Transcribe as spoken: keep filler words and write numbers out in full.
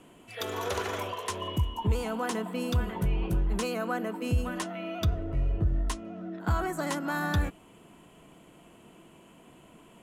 Me, I wanna be, me, I wanna be, always on your mind.